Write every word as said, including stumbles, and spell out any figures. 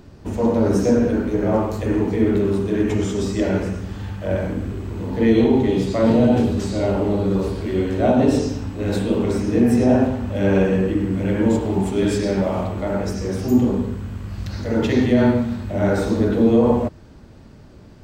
Fortalecer el pilar europeo de los derechos sociales. Eh, creo que España será una de las prioridades de su presidencia eh, y veremos cómo Suecia va a tocar este asunto. Pero Chequia, eh, sobre todo,